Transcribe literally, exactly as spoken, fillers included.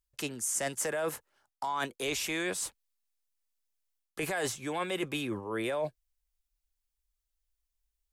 sensitive on issues? Because you want me to be real?